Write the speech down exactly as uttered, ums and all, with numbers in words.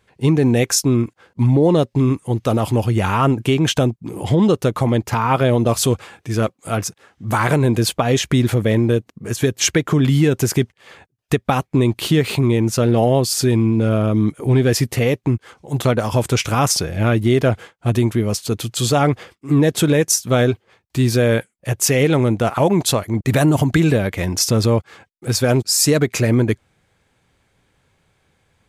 in den nächsten Monaten und dann auch noch Jahren Gegenstand hunderter Kommentare und auch so dieser als warnendes Beispiel verwendet. Es wird spekuliert, es gibt Debatten in Kirchen, in Salons, in ähm, Universitäten und halt auch auf der Straße. Ja, jeder hat irgendwie was dazu zu sagen. Nicht zuletzt, weil diese Erzählungen der Augenzeugen, die werden noch um Bilder ergänzt. Also es werden sehr beklemmende